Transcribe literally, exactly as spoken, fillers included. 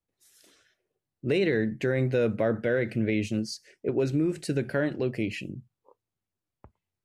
Later, during the barbaric invasions, it was moved to the current location.